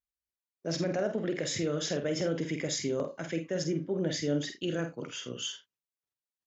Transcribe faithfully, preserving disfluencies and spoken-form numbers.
L'esmentada publicació serveix de notificació a efectes d'impugnacions i recursos.